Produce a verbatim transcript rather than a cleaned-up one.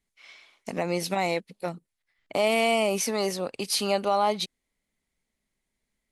Era a mesma época. É, isso mesmo. E tinha do Aladdin.